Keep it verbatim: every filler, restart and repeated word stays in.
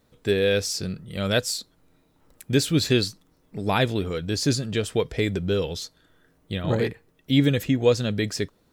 this, and you know, that's this was his livelihood. This isn't just what paid the bills. You know, right. it, even if he wasn't a big success,